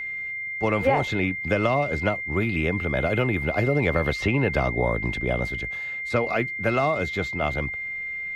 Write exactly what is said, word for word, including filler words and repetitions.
But unfortunately, yeah. the law is not really implemented. I don't even. I don't think I've ever seen a dog warden, to be honest with you. So I, the law is just not. Im-